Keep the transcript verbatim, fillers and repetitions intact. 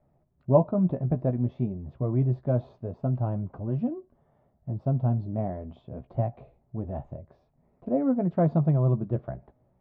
Welcome to Empathetic Machines, where we discuss the sometimes collision and sometimes marriage of tech with ethics. Today we're going to try something a little bit different.